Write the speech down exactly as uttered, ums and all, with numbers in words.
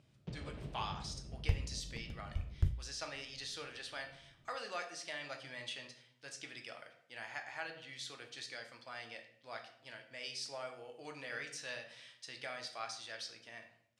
do it fast or get into speed running? Was it something that you just sort of just went, I really like this game, like you mentioned, let's give it a go? You know, how, how did you sort of just go from playing it like, you know, me, slow or ordinary to, to go as fast as you absolutely can?